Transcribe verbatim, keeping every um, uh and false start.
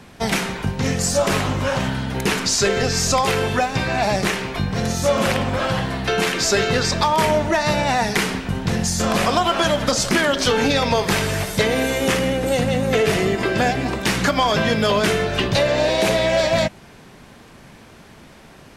It's alright. Say it's alright. It's alright. Say it's alright. It's alright. A little bit of the spiritual hymn of amen. Come on, you know it.